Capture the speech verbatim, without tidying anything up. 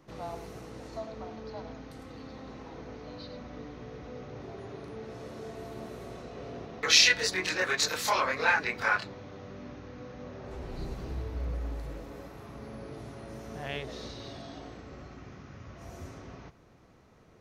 From Saltmark Tunnel, please hold your ship has been delivered to the following landing pad. Nice.